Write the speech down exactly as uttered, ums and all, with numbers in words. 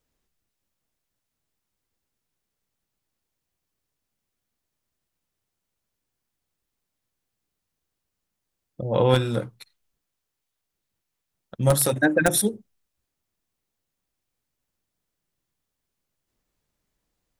اقول لك مارسيل نافع نفسه.